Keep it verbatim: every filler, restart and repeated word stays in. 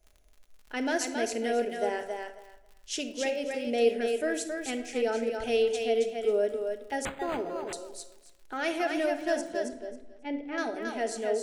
I must I must make a note of that. that. She gravely made her first entry on the page headed good as follows. I have no husband, and Alan has no